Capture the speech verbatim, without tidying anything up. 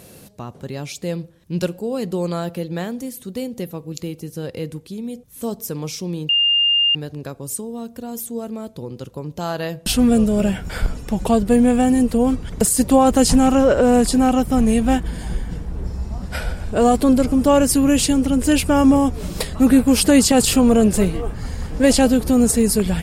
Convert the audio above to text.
pa përjashtim. Ndërkohë Edona Kelmendi, studente e Fakultetit të Edukimit, thotë se më shumë nga Kosova krahasuar me ato ndërkombëtare. Shumë vendore, po ka të bëjë me vendin tonë, situata që na që na rrethon neve. Edhe ato ndërkombëtare sigurisht janë të rëndësishme, ama nuk i kushtoj qatë shumë rëndësi. Veç aty këtu nëse izoloj.